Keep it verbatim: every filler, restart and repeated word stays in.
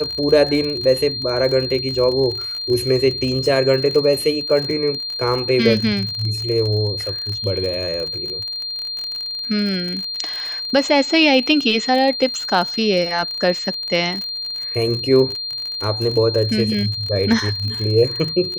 पूरा दिन वैसे बारह घंटे की जॉब हो, उसमें से तीन चार घंटे तो वैसे ही कंटिन्यू काम पे ही बैठ, इसलिए वो सब कुछ बढ़ गया है अभी ना। हम्म बस ऐसा ही, आई थिंक ये सारा टिप्स काफी है, आप कर सकते हैं। थैंक यू, आपने बहुत अच्छे से गाइड किया इसलिए।